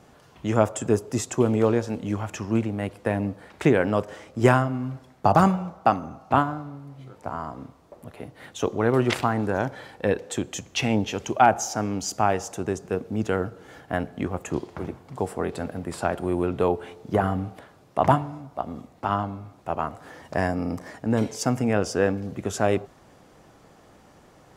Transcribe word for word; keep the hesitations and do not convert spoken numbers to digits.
You have to, these two Aeolias, and you have to really make them clear, not yam, ba bam, bam, bam, bam. Okay, so whatever you find there uh, to, to change or to add some spice to this, the meter, and you have to really go for it and, and decide. We will do yam, ba bam, bam, bam, ba bam. Um, and then something else, um, because I